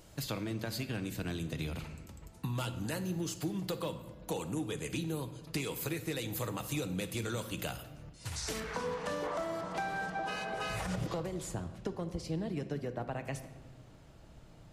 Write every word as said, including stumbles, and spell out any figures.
Las tormentas y granizo en el interior. Magnanimus punto com, con V de vino, te ofrece la información meteorológica. Cobelsa, tu concesionario Toyota para Castilla.